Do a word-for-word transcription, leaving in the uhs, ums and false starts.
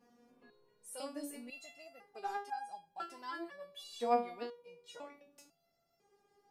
Serve this immediately with parathas or butter naan and I'm sure you will enjoy it.